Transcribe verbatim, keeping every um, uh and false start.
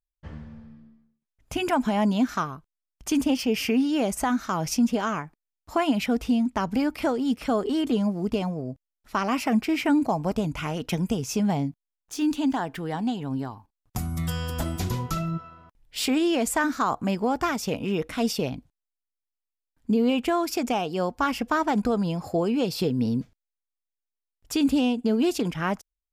听众朋友您好，今天是十一月三号星期二，欢迎收听 W Q E Q 一零五点五 法拉盛之声广播电台整点新闻。今天的主要内容有：十一月三号美国大选日开选，纽约州现在有八十八万多名活跃选民。今天纽约警察